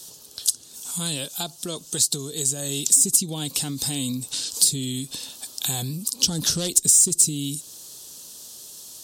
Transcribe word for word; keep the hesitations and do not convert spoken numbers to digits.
Hi, AdBlock Bristol is a citywide campaign to um, try and create a city